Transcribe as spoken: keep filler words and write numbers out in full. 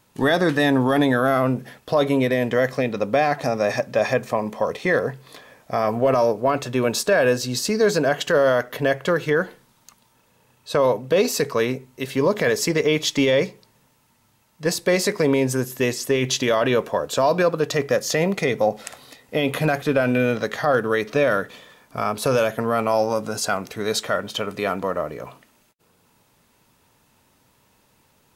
Rather than running around plugging it in directly into the back of the, the headphone port here, um, what I'll want to do instead is, you see there's an extra connector here. So basically, if you look at it, see the H D A? This basically means that it's the H D audio port. So I'll be able to take that same cable and connect it onto the card right there, um, so that I can run all of the sound through this card instead of the onboard audio.